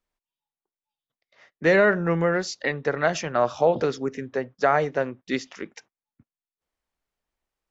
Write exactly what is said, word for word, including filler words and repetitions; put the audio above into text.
There are numerous international hotels within Tajiadang district.